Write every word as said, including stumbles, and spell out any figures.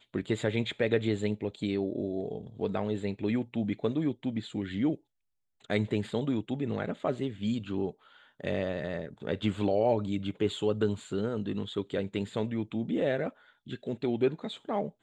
Porque se a gente pega de exemplo aqui, o, o- vou dar um exemplo, o YouTube. Quando o YouTube surgiu, a intenção do YouTube não era fazer vídeo é, é, de vlog, de pessoa dançando e não sei o que. A intenção do YouTube era de conteúdo educacional.